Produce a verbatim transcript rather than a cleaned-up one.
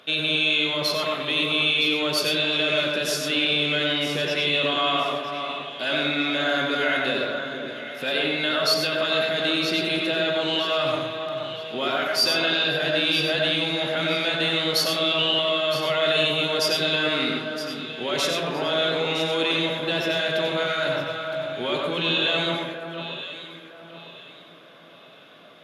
وصحبه وسلم تسليما كثيرا. أما بعد، فإن أصدق الحديث كتاب الله، وأحسن الهدي هدي محمد صلى الله عليه وسلم، وشر الأمور محدثاتها، وكل محدثة